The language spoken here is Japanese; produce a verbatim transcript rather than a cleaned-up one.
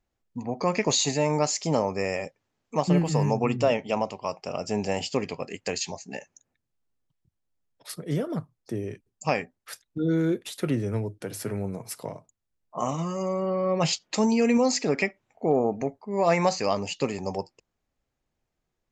僕は結構自然が好きなので、まあそれこそうんうん登りたいうん。山とかあったら全然一人とかで行ったりしますね。その山ってはい。普通一人で登ったりするもんなんですか？あー、まあ人によりますけど結構僕は合いますよ。あの一人で登って。